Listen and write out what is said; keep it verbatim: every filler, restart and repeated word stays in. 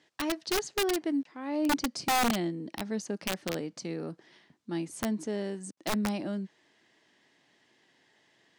I've just really been trying to tune in ever so carefully to my senses and my own